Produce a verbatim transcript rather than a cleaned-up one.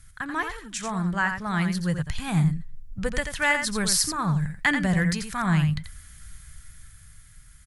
I might have drawn black lines with a pen, but the threads were smaller and better defined.